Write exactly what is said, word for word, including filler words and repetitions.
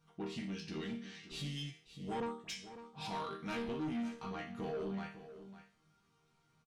what he was doing. He worked hard, and I believe my goal, my goal,